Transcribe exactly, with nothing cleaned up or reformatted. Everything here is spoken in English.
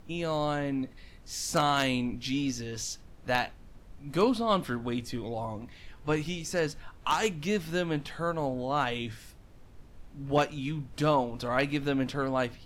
neon sign Jesus that goes on for way too long. But he says, I give them eternal life, what you don't, or I give them eternal life,